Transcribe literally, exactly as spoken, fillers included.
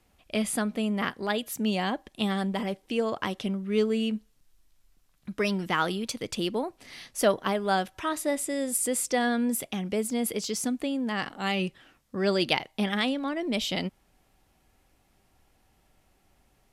is something that lights me up and that I feel I can really bring value to the table. So I love processes, systems, and business. It's just something that I really get. And I am on a mission